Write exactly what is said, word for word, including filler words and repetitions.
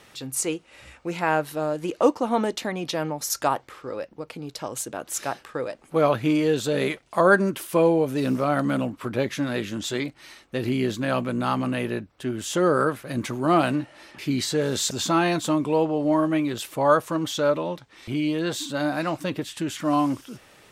agency. We have uh, the Oklahoma Attorney General, Scott Pruitt. What can you tell us about Scott Pruitt? Well, he is an ardent foe of the Environmental Protection Agency that he has now been nominated to serve and to run. He says the science on global warming is far from settled. He is, uh, I don't think it's too strong